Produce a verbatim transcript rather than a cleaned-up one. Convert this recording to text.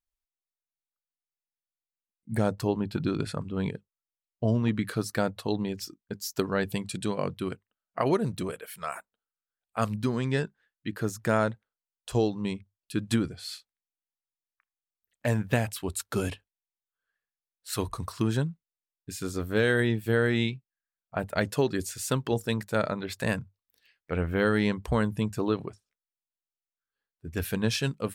God told me to do this. I'm doing it. Only because God told me it's it's the right thing to do, I'll do it. I wouldn't do it if not. I'm doing it because God told me to do this. And that's what's good. So conclusion, this is a very, very, I, I told you, it's a simple thing to understand, but a very important thing to live with. The definition of